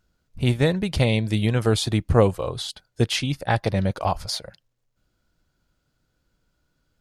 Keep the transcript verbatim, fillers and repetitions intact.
He then became the university provost, the chief academic officer.